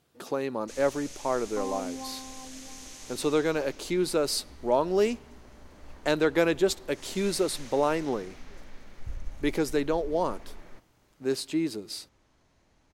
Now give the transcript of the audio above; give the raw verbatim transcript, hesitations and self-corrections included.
claim on every part of their lives. And so they're going to accuse us wrongly, and they're going to just accuse us blindly because they don't want this Jesus.